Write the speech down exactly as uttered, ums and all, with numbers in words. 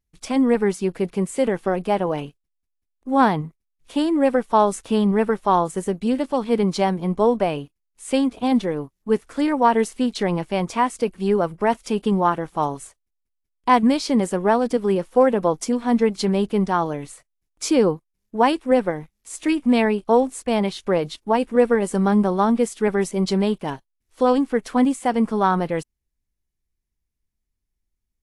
ten rivers you could consider for a getaway. one. Cane River Falls. Cane River Falls is a beautiful hidden gem in Bull Bay, Saint Andrew, with clear waters featuring a fantastic view of breathtaking waterfalls. Admission is a relatively affordable two hundred Jamaican dollars. two. White River, Street Mary Old Spanish Bridge. White River is among the longest rivers in Jamaica, flowing for twenty-seven kilometers.